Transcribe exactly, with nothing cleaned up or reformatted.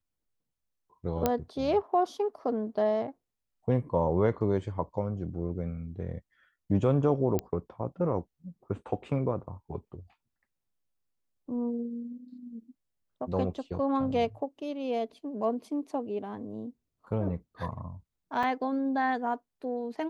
왜지? 그래가지고 훨씬 큰데. 그러니까 왜 그게 제일 가까운지 모르겠는데 유전적으로 그렇다 하더라고. 그래서 더 킹받아 그것도. 음, 그렇게 너무 조그만 게 귀엽잖아. 코끼리의 친, 먼 친척이라니. 그러니까 아이고, 근데 나 또